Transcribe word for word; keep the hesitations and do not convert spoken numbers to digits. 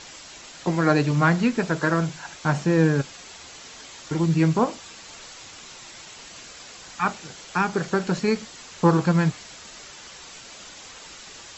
como la de Jumanji que sacaron hace algún tiempo. Ah, ah, perfecto, sí, por lo que me